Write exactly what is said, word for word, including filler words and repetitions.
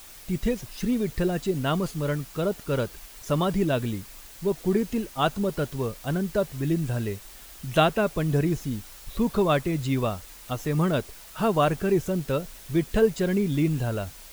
तिथेच श्री विठ्ठलाचे नामस्मरण करत करत समाधी लागली व कुडीतील आत्मतत्व अनंतात विलीन झाले. जाता पंढरीसी सुख वाटे जीवा असे म्हणत हा वारकरी संत विठ्ठलचरणी लीन झाला.